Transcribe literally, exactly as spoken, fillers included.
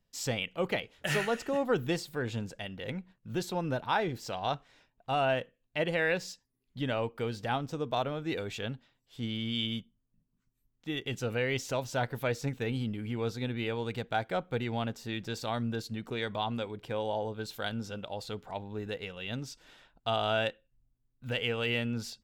Insane. Okay, so let's go over this version's ending. This one that I saw, uh, Ed Harris, you know, goes down to the bottom of the ocean. He, it's a very self-sacrificing thing. He knew he wasn't going to be able to get back up, but he wanted to disarm this nuclear bomb that would kill all of his friends and also probably the aliens. Uh, the aliens